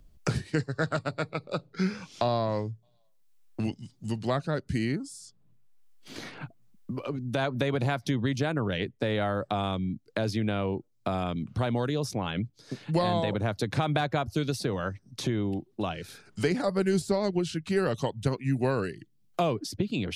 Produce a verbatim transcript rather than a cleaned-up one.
um, the Black Eyed Peas. That they would have to regenerate. They are, um, as you know, um, primordial slime, well, and they would have to come back up through the sewer to life. They have a new song with Shakira called "Don't You Worry." Oh, speaking of